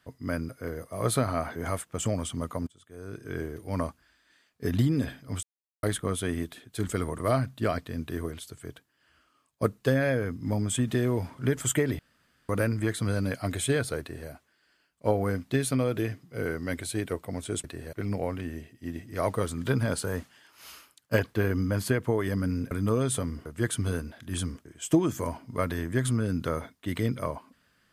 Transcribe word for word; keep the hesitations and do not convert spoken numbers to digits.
man øh, også har haft personer, som er kommet til skade øh, under øh, lignende omstændigheder, faktisk også i et tilfælde, hvor det var direkte en D H L-stafet. Og der må man sige, det er jo lidt forskelligt, hvordan virksomhederne engagerer sig i det her. Og øh, det er så noget af det, øh, man kan se, der kommer til at spille en rolle i, i, i afgørelsen af den her sag, at øh, man ser på, jamen, er det noget, som virksomheden ligesom stod for? Var det virksomheden, der gik ind og